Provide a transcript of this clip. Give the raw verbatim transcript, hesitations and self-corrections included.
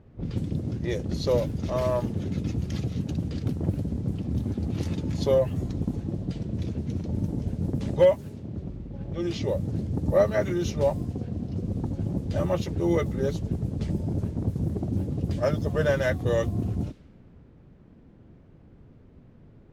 Yeah, so, um, so, go, do the show. Why am I do the show? I must up the whole place. I look up in that crowd.